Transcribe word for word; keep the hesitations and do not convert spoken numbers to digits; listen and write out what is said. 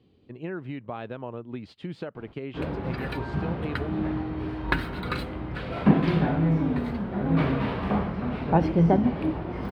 and interviewed by them on at least two separate occasions, and yet was still able to... Acho que